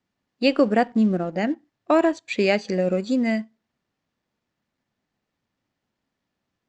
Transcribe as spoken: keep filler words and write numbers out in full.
jego brat Nimrodem oraz przyjaciel rodziny